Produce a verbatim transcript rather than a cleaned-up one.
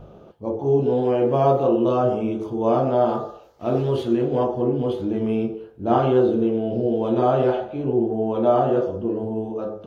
वकूनू इबादल्लाहि इख्वाना अलमुस्लिम वकुल मुस्लिमी ला यज़लिमुहु वला यहकिरुहु वला यख़्दुलुहु